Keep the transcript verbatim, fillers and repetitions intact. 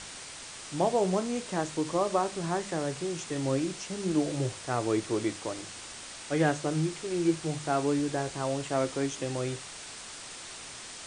ما به عنوان یک کسب و کار باید تو هر شبکه اجتماعی چه نوع محتوایی تولید کنیم؟ آیا اصلا میتونیم یک محتوایی رو در تمام شبکه‌های اجتماعی